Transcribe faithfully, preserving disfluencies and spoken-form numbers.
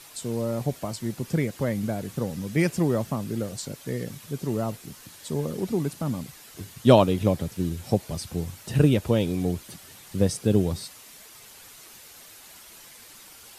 så eh, hoppas vi på tre poäng därifrån. Och det tror jag fan vi löser. Det, det tror jag alltid. Så otroligt spännande. Ja, det är klart att vi hoppas på tre poäng mot Västerås.